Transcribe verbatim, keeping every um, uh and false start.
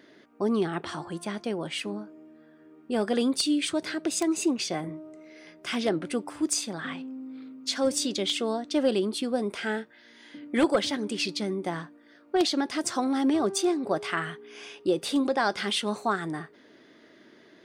我女儿跑回家对我说，有个邻居说他不相信神，她忍不住哭起来，抽泣着说，这位邻居问她，如果上帝是真的，为什么他从来没有见过他，也听不到他说话呢？